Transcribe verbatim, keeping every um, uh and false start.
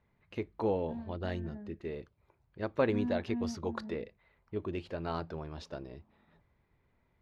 結構話題になってて、やっぱり見たら結構すごくてよくできたなって思いましたね。